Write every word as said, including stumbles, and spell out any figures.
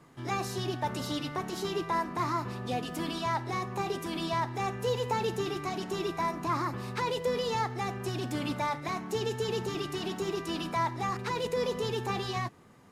ラシリパティヒリパティヒリパンタやりトゥリアラッタリトゥリアラッティリタリティリタリティリタンタハリトゥリアラッティリトゥリタラッティリティリティリティリティリティリタラハリトゥリティリタリア